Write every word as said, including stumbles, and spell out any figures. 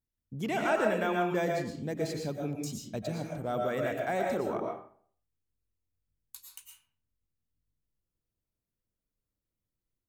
Gidan adana namun daji na Gashaka-Gumti a jihar Taraba yana ƙayatarwa.